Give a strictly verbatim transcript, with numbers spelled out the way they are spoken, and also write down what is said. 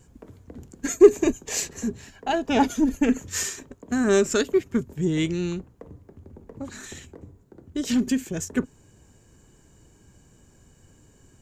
Alter. Äh, soll ich mich bewegen? Ich hab die festgebunden.